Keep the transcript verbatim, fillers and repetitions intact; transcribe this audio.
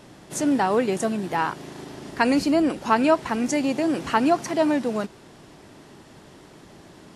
쯤 나올 예정입니다. 강릉시는 광역 방제기 등 방역 차량을 동원